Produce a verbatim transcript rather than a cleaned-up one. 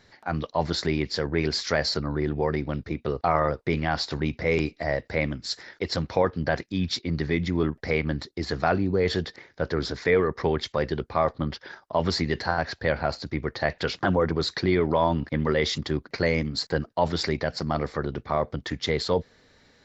And obviously, it's a real stress and a real worry when people are being asked to repay uh, payments. It's important that each individual payment is evaluated, that there is a fair approach by the department. Obviously, the taxpayer has to be protected. And where there was clear wrong in relation to claims, then obviously that's a matter for the department to chase up.